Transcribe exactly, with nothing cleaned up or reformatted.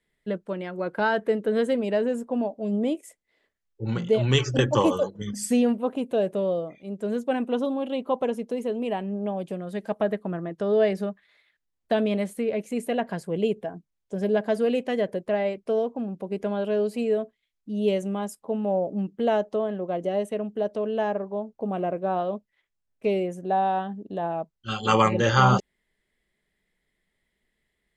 le pone aguacate, entonces si miras es como un mix Un, mi- de un mix de un todo, poquito, un mix. sí, un poquito de todo. Entonces, por ejemplo, eso es muy rico, pero si tú dices, mira, no, yo no soy capaz de comerme todo eso, también esti- existe la cazuelita. Entonces, la cazuelita ya te trae todo como un poquito más reducido y es más como un plato, en lugar ya de ser un plato largo, como alargado, que es la, la, La, la la bandeja. bandeja